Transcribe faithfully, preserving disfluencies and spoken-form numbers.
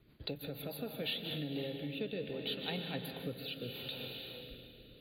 Der Verfasser verschiedener Lehrbücher der deutschen Einheitskurzschrift.